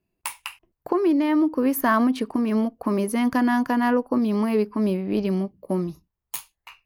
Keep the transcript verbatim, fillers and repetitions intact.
kkumi n'emu ku bisaamu kikumi mu kkumi zenkanankana lukumi mu ebikumi bibiri mu kkumi.